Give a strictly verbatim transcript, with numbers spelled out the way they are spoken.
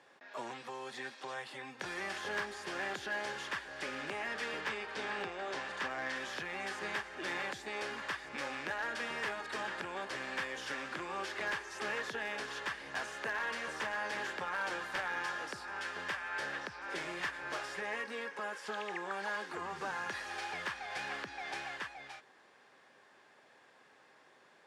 Он будет плохим бывшим, слышишь? Ты не беги к нему, в твоей жизни лишним. Но наберет к утру, ты лишь игрушка, слышишь? Останется лишь пару фраз и последний поцелуй на губах.